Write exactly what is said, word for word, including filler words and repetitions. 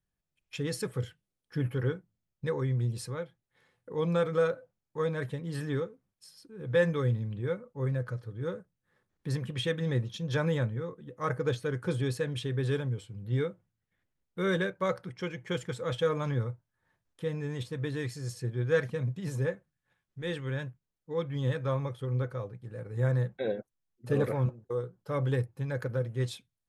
Şeyi sıfır. Kültürü, ne oyun bilgisi var. Onlarla oynarken izliyor. S- Ben de oynayayım diyor. Oyuna katılıyor. Bizimki bir şey bilmediği için canı yanıyor. Arkadaşları kızıyor, sen bir şey beceremiyorsun diyor. Öyle baktık çocuk kös kös aşağılanıyor. Kendini işte beceriksiz hissediyor derken biz de mecburen o dünyaya dalmak zorunda kaldık ileride. Yani Evet. Doğru. telefon, tabletti ne kadar geç